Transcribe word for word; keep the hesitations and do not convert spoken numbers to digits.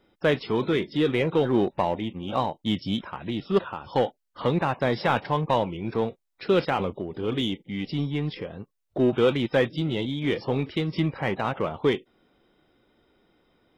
在球队接连购入保利尼奥以及塔利斯卡后，恒大在夏窗报名中撤下了古德利与金英权。古德利在今年一月从天津泰达转会。